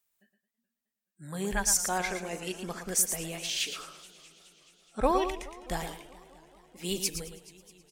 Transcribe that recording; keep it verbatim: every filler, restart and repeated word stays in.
Мы расскажем о ведьмах настоящих. Рольд Даль. Ведьмы.